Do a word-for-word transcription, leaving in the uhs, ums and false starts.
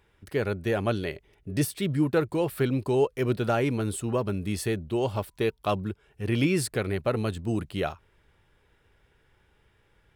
کے ردعمل نے ڈسٹری بیوٹر کو فلم کو ابتدائی منصوبہ بندی سے دو ہفتے قبل ریلیز کرنے پر مجبور کیا۔